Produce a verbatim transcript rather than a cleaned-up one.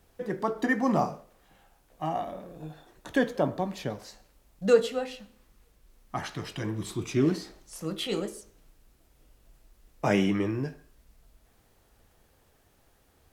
под трибунал. А кто это там помчался? Дочь ваша. А что, что-нибудь случилось? Случилось. А именно?